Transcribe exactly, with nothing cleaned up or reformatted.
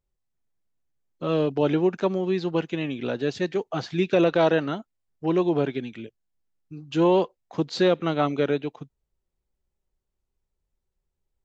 बॉलीवुड का मूवीज उभर के नहीं निकला, जैसे जो असली कलाकार है ना, वो लोग उभर के निकले, जो खुद से अपना काम कर रहे हैं, जो खुद।